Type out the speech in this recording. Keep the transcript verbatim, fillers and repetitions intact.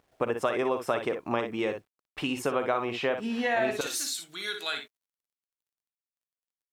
but it's like it looks like it might be a piece of a gummy ship. Yeah, it's just this weird like